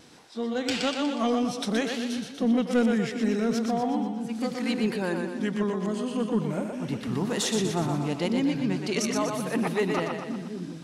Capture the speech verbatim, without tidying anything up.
So lege ich das alles zurecht, damit wenn die Spielers kommen, sie gut kriegen können. Die Pullover ist so gut, ne? Oh, die Pullover ist schön warm. Ja, den nehme ich mit. Die ist gut für den Winter.